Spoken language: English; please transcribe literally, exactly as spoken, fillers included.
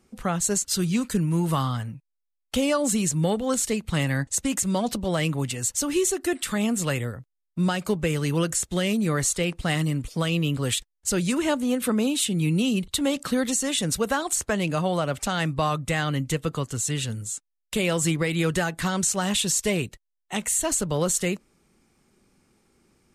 process so you can move on. K L Z's mobile estate planner speaks multiple languages, so he's a good translator. Michael Bailey will explain your estate plan in plain English so you have the information you need to make clear decisions without spending a whole lot of time bogged down in difficult decisions. K L Z radio dot com slash estate. Accessible estate.